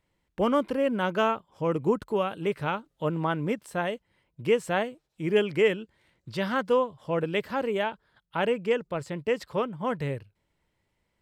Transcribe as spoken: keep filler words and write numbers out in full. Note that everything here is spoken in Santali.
ᱯᱚᱱᱚᱛ ᱨᱮ ᱱᱟᱜᱟ ᱦᱚᱲᱜᱩᱴ ᱠᱚᱣᱟᱜ ᱞᱮᱠᱷᱟ ᱚᱱᱢᱟᱱ ᱢᱤᱛᱥᱟᱭ ᱜᱮᱥᱟᱭ ᱤᱨᱟᱹᱞᱜᱮᱞ ᱡᱟᱦᱟᱸ ᱫᱚ ᱦᱚᱲ ᱞᱮᱠᱷᱟ ᱨᱮᱭᱟᱜ ᱟᱨᱮᱜᱮᱞ ᱯᱟᱨᱥᱮᱱᱴᱮᱡᱽ ᱠᱷᱚᱱ ᱦᱚᱸ ᱰᱷᱮᱨ ᱾